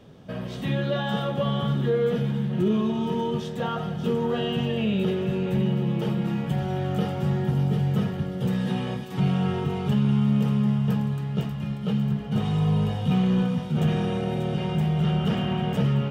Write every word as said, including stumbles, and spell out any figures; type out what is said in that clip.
Still I wonder who stopped the rain.